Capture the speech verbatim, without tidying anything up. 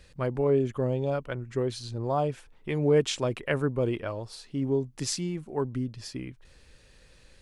My boy is growing up and rejoices in life, in which, like everybody else, he will deceive or be deceived.